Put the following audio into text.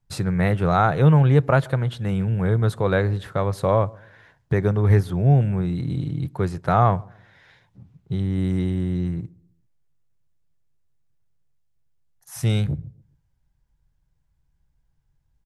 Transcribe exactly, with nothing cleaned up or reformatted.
ensino médio lá, eu não lia praticamente nenhum. Eu e meus colegas, a gente ficava só pegando o resumo e, e coisa e tal. E sim,